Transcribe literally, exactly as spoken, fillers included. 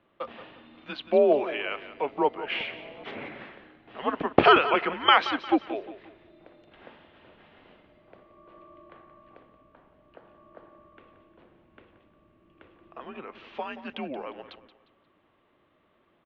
Uh, this ball here of rubbish. I'm gonna propel it like a massive football. And we're gonna find the door I want to